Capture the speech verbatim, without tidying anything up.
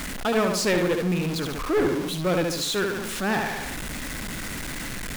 I don't say what it means or proves, but it's a certain fact.